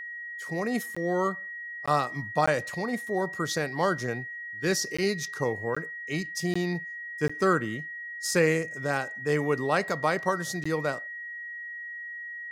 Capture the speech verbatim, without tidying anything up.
twenty-four uh, by a twenty-four percent margin. This age cohort, eighteen to thirty, say that they would like a bipartisan deal that